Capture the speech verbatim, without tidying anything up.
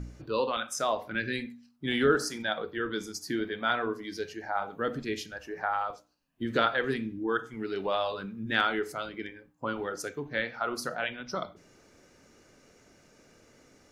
build on itself. And I think, you know, you're seeing that with your business too, the amount of reviews that you have, the reputation that you have, you've got everything working really well. And now you're finally getting to the point where it's like, okay, how do we start adding in a truck?